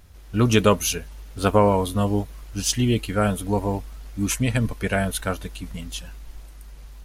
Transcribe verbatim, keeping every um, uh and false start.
"Ludzie dobrzy!" zawołał znowu, życzliwie kiwając głową i uśmiechem popierając każde kiwnięcie.